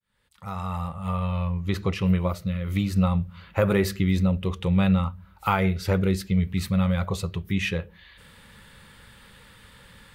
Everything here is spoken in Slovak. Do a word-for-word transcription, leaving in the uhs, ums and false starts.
a vyskočil mi vlastne význam, hebrejský význam tohto mena, aj s hebrejskými písmenami, ako sa to píše.